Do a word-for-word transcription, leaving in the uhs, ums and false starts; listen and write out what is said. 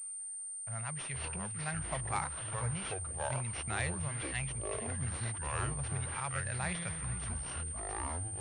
Und dann habe ich hier stundenlang verbracht, aber nicht wegen dem Schneiden, sondern eigentlich ein Probensuchen, was mir die Arbeit erleichtert.